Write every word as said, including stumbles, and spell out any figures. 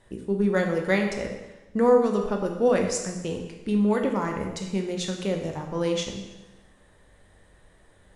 will be readily granted, nor will the public voice, I think, be more divided to whom they shall give that appellation.